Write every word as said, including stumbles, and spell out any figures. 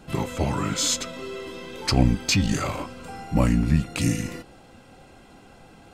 The Forest. Tontia, mein Liki.